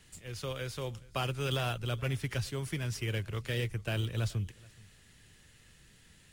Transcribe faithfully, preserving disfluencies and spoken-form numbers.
Eso, eso parte de la, de la planificación financiera. Creo que ahí es que está el, el asunto.